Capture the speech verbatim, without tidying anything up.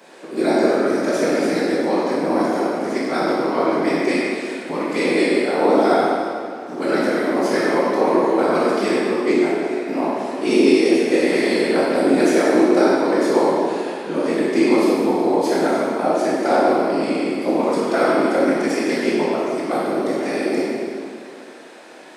Grandes representaciones en el deporte, ¿no? Están participando probablemente porque ahora, bueno, hay que reconocerlo, todos los jugadores quieren propina, ¿no? Y este, la planilla se ajusta, por eso los directivos un poco se han ausentado y como resultado únicamente siete equipos participan.